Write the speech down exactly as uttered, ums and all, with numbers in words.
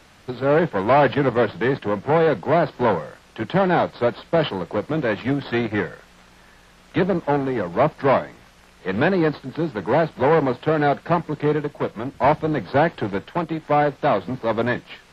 Necessary for large universities to employ a glass blower to turn out such special equipment as you see here. Given only a rough drawing, in many instances the glass blower must turn out complicated equipment, often exact to the twenty-five thousandth of an inch.